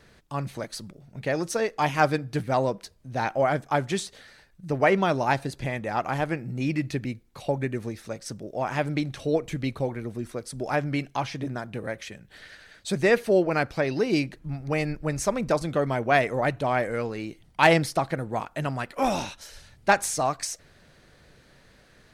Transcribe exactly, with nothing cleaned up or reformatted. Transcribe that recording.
unflexible. Okay, let's say I haven't developed that, or I've I've just, the way my life has panned out, I haven't needed to be cognitively flexible, or I haven't been taught to be cognitively flexible. I haven't been ushered in that direction. So therefore, when I play League, when when something doesn't go my way or I die early, I am stuck in a rut, and I'm like, oh, that sucks.